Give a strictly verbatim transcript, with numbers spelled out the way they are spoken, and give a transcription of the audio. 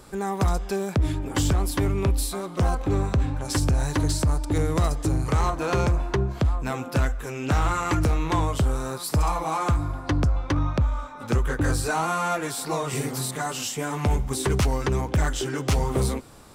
Виноваты, но шанс вернуться обратно растает, как сладкая вата. Правда, нам так и надо, может, слова вдруг оказались сложными. И ты скажешь, я мог бы с любой, но как же любовь?